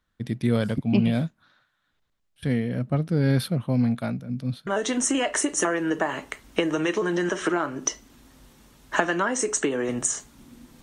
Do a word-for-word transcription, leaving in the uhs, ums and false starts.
competitiva de la comunidad. Sí, aparte de eso, el juego me encanta, entonces. Emergency exits are in the back, in the middle and in the front. Have a nice experience.